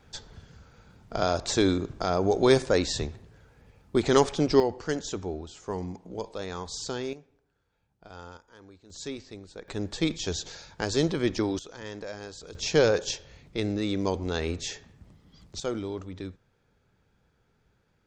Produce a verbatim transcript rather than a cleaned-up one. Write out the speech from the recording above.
uh, to uh, what we're facing, we can often draw principles from what they are saying, uh, and we can see things that can teach us as individuals and as a church in the modern age. So, Lord, we do